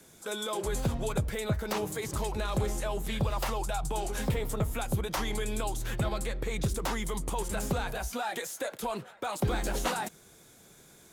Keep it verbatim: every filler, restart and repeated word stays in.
The lowest, wore the pain like a North Face coat. Now it's L V when I float that boat. Came from the flats with a dream in notes. Now I get paid just to breathe and post. That's life, that's life. Get stepped on, bounce back, that's life.